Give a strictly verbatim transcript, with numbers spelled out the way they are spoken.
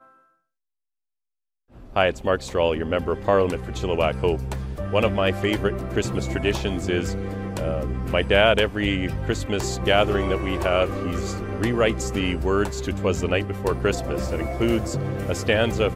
Hi, it's Mark Strahl, your Member of Parliament for Chilliwack Hope. One of my favorite Christmas traditions is uh, my dad, every Christmas gathering that we have, he rewrites the words to "'Twas the Night Before Christmas." It includes a stanza